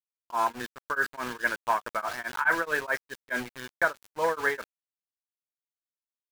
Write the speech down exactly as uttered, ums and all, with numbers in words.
um, is the first one we're going to talk about. And I really like this gun because it's got a slower rate of